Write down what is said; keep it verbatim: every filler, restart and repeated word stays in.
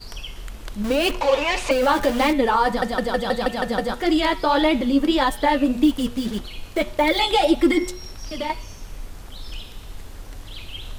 में कोरियर सेवा कन्नै नाराज आं करियै तौले डिलीवरी आस्तै विनती कीती ही ते पैह्लें गै इक दिन